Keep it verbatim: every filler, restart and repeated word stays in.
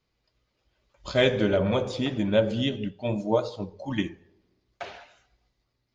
Près de la moitié des navires du convoi sont coulés.